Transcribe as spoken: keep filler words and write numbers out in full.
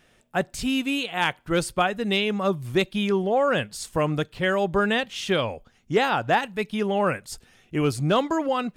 A T V actress by the name of Vicki Lawrence from The Carol Burnett Show. Yeah, that Vicki Lawrence. It was number one